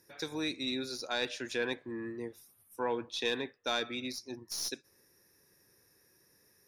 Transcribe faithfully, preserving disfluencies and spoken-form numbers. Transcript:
Effectively, it uses iatrogenic nephrogenic diabetes insipidus